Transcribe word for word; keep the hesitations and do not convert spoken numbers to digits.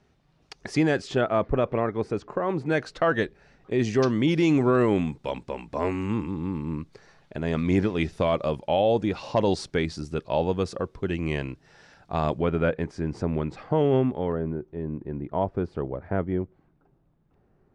C NET's uh, put up an article that says Chrome's next target is your meeting room. Bum, bum, bum. And I immediately thought of all the huddle spaces that all of us are putting in, uh, whether that it's in someone's home or in, in, in the office or what have you.